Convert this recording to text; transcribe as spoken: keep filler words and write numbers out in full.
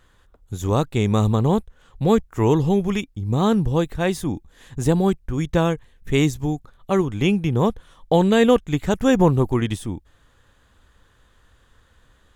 যোৱা কেইমাহমানত মই ট্ৰ'ল হওঁ বুলি ইমান ভয় খাইছো যে মই টুইটাৰ, ফে'চবুক আৰু লিংকডইনত অনলাইনত লিখাটোৱেই বন্ধ কৰি দিছোঁ।